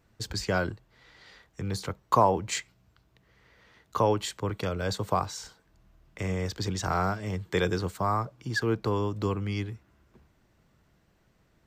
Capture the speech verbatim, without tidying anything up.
especial en nuestra coach, coach porque habla de sofás, eh, especializada en telas de sofá y sobre todo dormir